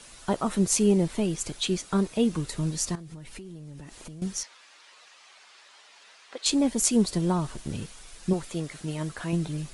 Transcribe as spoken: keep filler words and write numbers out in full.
I often see in her face that she's unable to understand my feeling about things. But she never seems to laugh at me, nor think of me unkindly.